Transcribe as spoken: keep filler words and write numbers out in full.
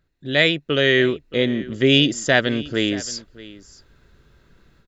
Lay blue in V seven, please.